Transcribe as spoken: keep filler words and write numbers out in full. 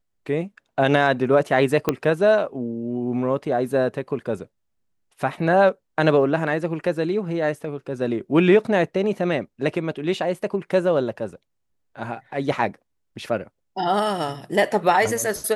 اوكي، انا دلوقتي عايز اكل كذا ومراتي عايزه تاكل كذا، فاحنا انا بقول لها انا عايز اكل كذا ليه وهي عايز تاكل كذا ليه، واللي يقنع التاني تمام، لكن ما تقوليش عايز تاكل كذا ولا كذا. أه، اي حاجه مش فارقه. اه لا، طب عايزه فاهم اسال قصدي؟